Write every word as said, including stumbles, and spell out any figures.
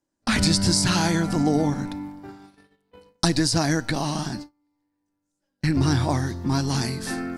I just desire the Lord. I desire God in my heart, my life.